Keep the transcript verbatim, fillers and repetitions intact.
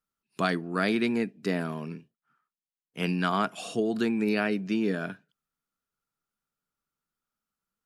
by writing it down and not holding the idea